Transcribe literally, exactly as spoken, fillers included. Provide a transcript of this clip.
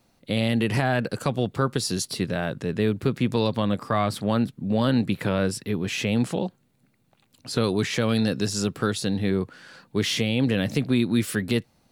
And it had a couple purposes to that. That they would put people up on the cross, one, one because it was shameful. So it was showing that this is a person who was shamed. And I think we, we forget